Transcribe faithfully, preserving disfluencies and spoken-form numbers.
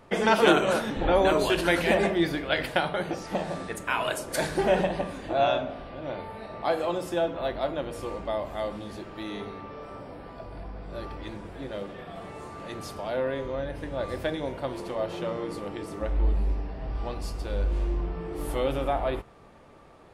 No, no one no should one. make any music like ours. It's ours. um, yeah. I honestly, I, like, I've never thought about our music being like, in, you know, inspiring or anything. Like, if anyone comes to our shows or hears the record and wants to further that idea.